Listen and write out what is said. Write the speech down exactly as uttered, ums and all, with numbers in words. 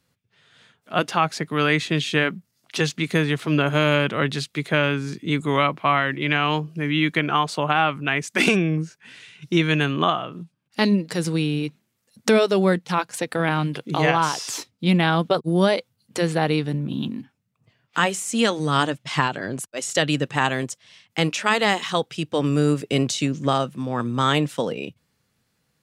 a toxic relationship just because you're from the hood or just because you grew up hard, you know? Maybe you can also have nice things even in love. And because we throw the word toxic around a yes. lot, you know? But what does that even mean? I see a lot of patterns. I study the patterns and try to help people move into love more mindfully.